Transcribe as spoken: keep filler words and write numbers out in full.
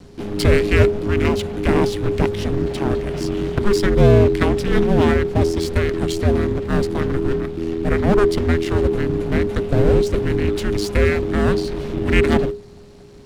to hit greenhouse gas reduction targets. Every single county in Hawaii plus the state are still in the Paris Climate Agreement. But in order to make sure that we make the goals that we need to to stay in Paris, we need to have a